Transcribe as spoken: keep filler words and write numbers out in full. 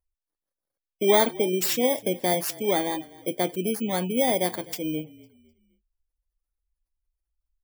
Uharte luze eta estua da, eta turismo handia erakartzen du.